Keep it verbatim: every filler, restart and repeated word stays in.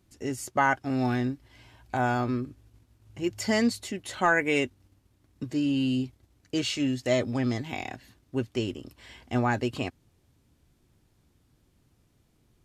is spot on. Um, he tends to target the issues that women have with dating and why they can't.